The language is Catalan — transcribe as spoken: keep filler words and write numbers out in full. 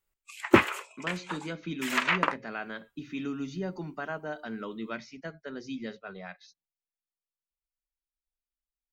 Va estudiar filologia catalana i filologia comparada en la Universitat de les Illes Balears.